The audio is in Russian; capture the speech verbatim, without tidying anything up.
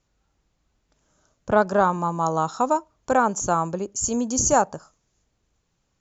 программа малахова про ансамбли семидесятых